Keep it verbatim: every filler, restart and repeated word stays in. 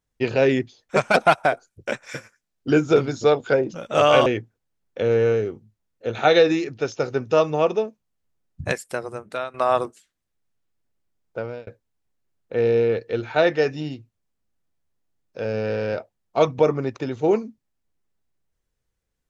يخيل. لسه في السؤال خايف. طب اه عليه. آه الحاجة دي انت استخدمتها النهاردة؟ استخدمتها النهارده. تمام. آه الحاجة دي آه اكبر من التليفون؟